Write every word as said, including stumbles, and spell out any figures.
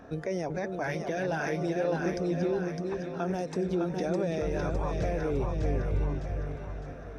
Cả nhà các bạn trở lại video của Thư Dương. Hôm nay Thư Dương trở về uh, Port Perry.